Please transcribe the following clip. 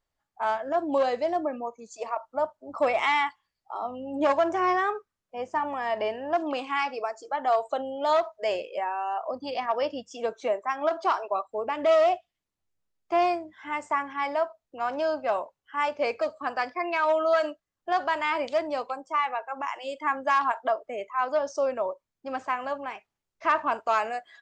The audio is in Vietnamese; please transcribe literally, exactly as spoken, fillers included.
À, lớp mười với lớp mười một thì chị học lớp khối A, uh, nhiều con trai lắm. Thế xong là đến lớp mười hai thì bọn chị bắt đầu phân lớp để uh, ôn thi đại học ấy, thì chị được chuyển sang lớp chọn của khối ban D ấy. Thế hai sang hai lớp nó như kiểu hai thế cực hoàn toàn khác nhau luôn. Lớp ban A thì rất nhiều con trai và các bạn ấy tham gia hoạt động thể thao rất là sôi nổi, nhưng mà sang lớp này khác hoàn toàn luôn.